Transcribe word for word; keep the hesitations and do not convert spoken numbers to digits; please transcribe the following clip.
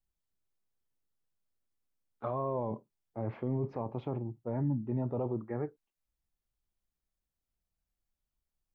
اه ألفين وتسعتاشر فاهم الدنيا ضربت جامد.